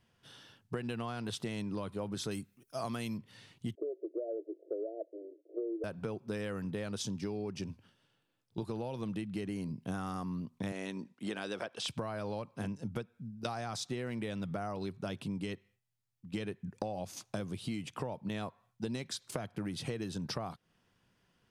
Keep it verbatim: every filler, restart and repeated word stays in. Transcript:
Brendan, I understand, like, obviously, I mean, you talk the growers that stay up and through that belt there and down to St George, and look, a lot of them did get in, um, and, you know, they've had to spray a lot, and but they are staring down the barrel if they can get get it off of a huge crop. Now, the next factor is headers and truck.